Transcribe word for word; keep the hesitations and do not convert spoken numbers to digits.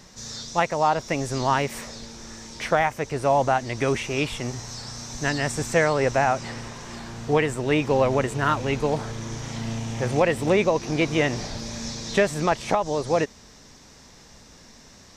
Like a lot of things in life, traffic is all about negotiation, not necessarily about what is legal or what is not legal. Because what is legal can get you in just as much trouble as what is